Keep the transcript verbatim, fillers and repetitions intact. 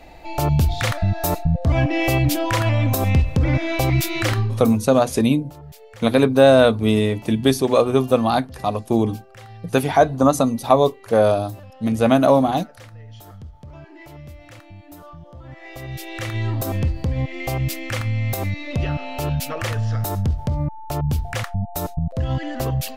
اكتر من سبع سنين في الغالب ده بتلبسه بقى، بتفضل معاك على طول. انت في حد مثلا من صحابك آه، من زمان قوي معاك؟